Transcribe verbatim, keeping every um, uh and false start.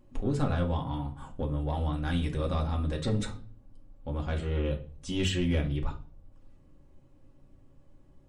菩萨来往，我们往往难以得到他们的真诚，我们还是及时远离吧。